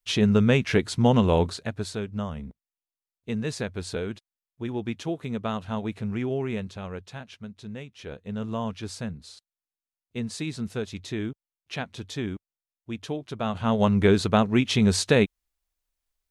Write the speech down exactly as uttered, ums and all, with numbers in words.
in the Matrix Monologues Episode nine. In this episode, we will be talking about how we can reorient our attachment to nature in a larger sense. In Season thirty-two, Chapter two, we talked about how one goes about reaching a state